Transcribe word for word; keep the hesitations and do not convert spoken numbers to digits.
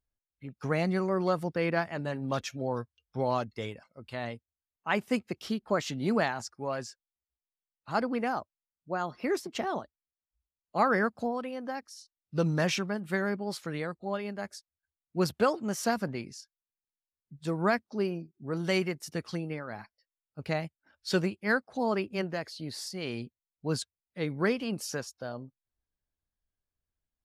granular level data and then much more broad data. Okay. I think the key question you asked was, how do we know? Well, here's the challenge. Our air quality index, the measurement variables for the air quality index, was built in the seventies, directly related to the Clean Air Act. Okay. So the air quality index you see was a rating system